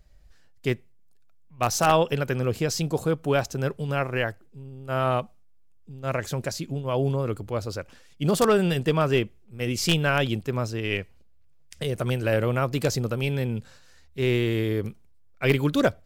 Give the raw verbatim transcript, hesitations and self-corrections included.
que basado en la tecnología cinco G puedas tener una, reac- una, una reacción casi uno a uno de lo que puedas hacer. Y no solo en, en temas de medicina y en temas de eh, también la aeronáutica, sino también en eh, agricultura.